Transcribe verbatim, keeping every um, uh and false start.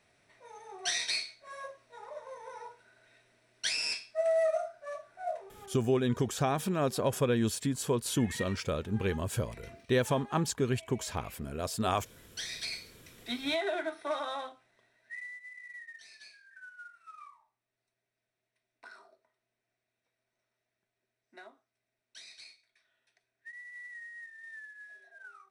Sowohl in Cuxhaven als auch vor der Justizvollzugsanstalt in Bremervörde. Der vom Amtsgericht Cuxhaven erlassene Haft. Beautiful. No?